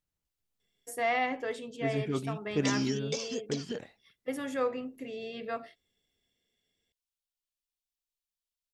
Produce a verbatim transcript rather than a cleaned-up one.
certo, hoje em dia Fez um eles jogo estão bem na incrível. vida. Pois é. Fez um jogo incrível.